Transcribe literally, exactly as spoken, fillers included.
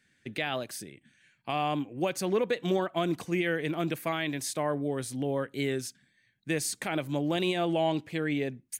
the galaxy. Um, what's a little bit more unclear and undefined in Star Wars lore is this kind of millennia-long period